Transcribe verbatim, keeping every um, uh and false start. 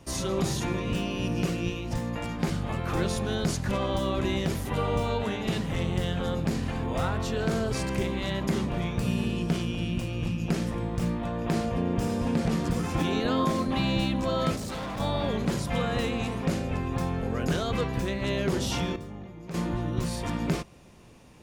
So sweet, a Christmas card in flowing hand. Oh, I just can't compete. We don't need what's on display or another pair of shoes.